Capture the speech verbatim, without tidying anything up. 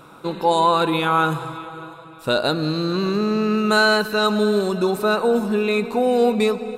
القارعة فأما ثمود فأهلكوا بالطاغية